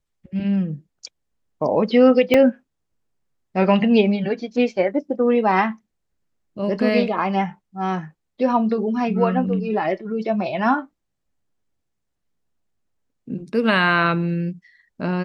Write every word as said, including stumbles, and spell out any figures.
Ừ, khổ chưa cơ chứ. Rồi còn kinh nghiệm gì nữa chị chia sẻ tiếp cho tôi đi bà, để Ok. tôi ghi lại nè. À, chứ không tôi cũng hay quên lắm, tôi ghi Ừm, lại để tôi đưa cho mẹ nó. tức là